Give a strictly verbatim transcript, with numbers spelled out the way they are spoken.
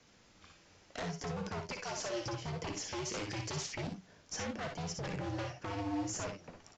As democratic consolidation takes place in greater Spain, some parties might be left by the wayside.